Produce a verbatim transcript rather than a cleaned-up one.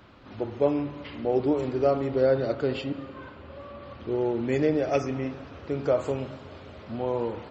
babban maudu'in da za mu yi bayani a kan shi. to menene azumi tun kafin mu